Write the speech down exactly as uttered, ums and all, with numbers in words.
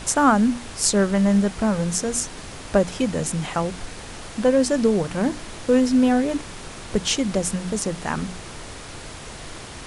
son serving in the provinces, but he doesn't help. There is a daughter who is married, but she doesn't visit them.